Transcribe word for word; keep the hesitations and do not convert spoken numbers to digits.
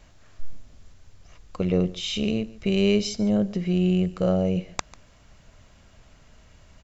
включи песню двигай